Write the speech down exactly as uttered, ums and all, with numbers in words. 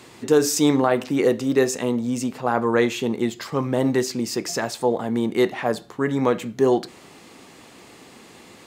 It does seem like the Adidas and Yeezy collaboration is tremendously successful. I mean, it has pretty much built